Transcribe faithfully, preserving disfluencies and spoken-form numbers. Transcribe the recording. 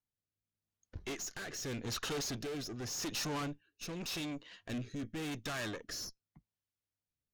Its accent is close to those of the Sichuan, Chongqing and Hubei dialects.